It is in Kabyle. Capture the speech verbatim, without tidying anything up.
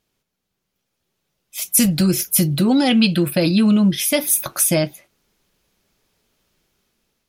Tetteddu tetteddu armi d-tufa yiwen umeksa testeqsa-t.